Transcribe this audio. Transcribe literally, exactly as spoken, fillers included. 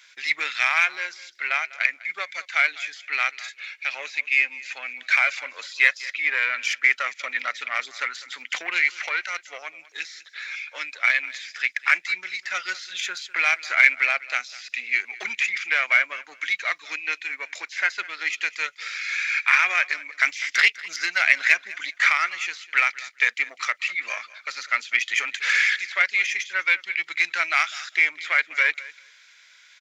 liberales Blatt, ein überparteiliches Blatt, herausgegeben von Karl von Ossietzky, der dann später von den Nationalsozialisten zum Tode gefoltert worden ist, und ein strikt antimilitaristisches Blatt, ein Blatt, das die Untiefen der Weimarer Republik ergründete, über Prozesse berichtete, aber im ganz strikten Sinne ein republikanisches Blatt der Demokratie war. Das ist ganz wichtig. Und die zweite Geschichte der Weltbühne beginnt dann nach dem Zweiten Weltkrieg